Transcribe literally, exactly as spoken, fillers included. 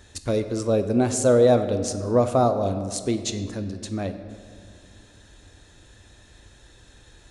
These papers laid the necessary evidence and a rough outline of the speech he intended to make.